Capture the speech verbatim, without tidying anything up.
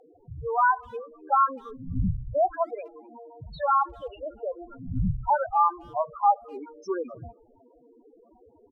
जो आपके कान की वो खबरें जो आपके लिए हर आंख और हाथ में जुड़े हैं।